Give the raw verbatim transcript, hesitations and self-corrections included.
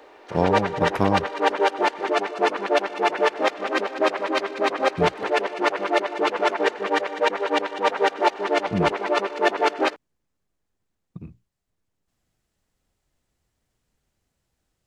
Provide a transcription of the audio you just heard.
어, 많다. 음. 음. 음.